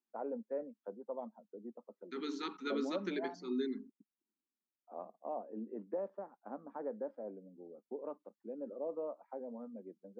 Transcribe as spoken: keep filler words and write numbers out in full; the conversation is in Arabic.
تتعلم تاني، فدي طبعا دي طاقه سلبيه. ده بالظبط ده بالظبط اللي يعني بيحصل لنا. اه اه الدافع اهم حاجه، الدافع اللي من جواك وارادتك، لان الاراده حاجه مهمه جدا.